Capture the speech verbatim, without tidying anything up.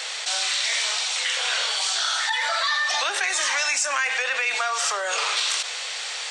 Blueface is really somebody bitter baby mother for real.